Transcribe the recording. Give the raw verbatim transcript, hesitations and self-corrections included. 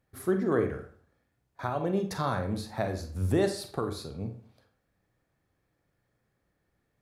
Refrigerator. How many times has this person